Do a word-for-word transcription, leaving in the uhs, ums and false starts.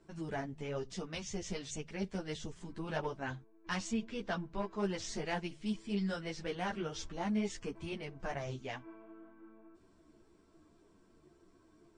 durante ocho meses el secreto de su futura boda, así que tampoco les será difícil no desvelar los planes que tienen para ella.